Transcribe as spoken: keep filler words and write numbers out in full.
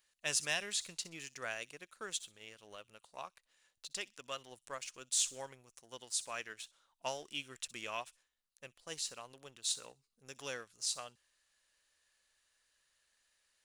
As matters continue to drag, it occurs to me at eleven o'clock to take the bundle of brushwood swarming with the little spiders, all eager to be off, and place it on the windowsill in the glare of the sun.